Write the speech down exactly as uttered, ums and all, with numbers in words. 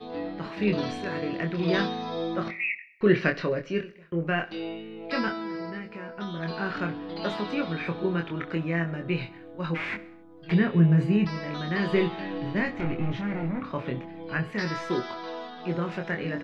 تخفيض سعر الأدوية، تخفيض كلفة فواتير الكهرباء. كما أن هناك أمرا آخر تستطيع الحكومة القيام به، وهو بناء المزيد من المنازل ذات الإيجار المنخفض عن سعر السوق، إضافة إلى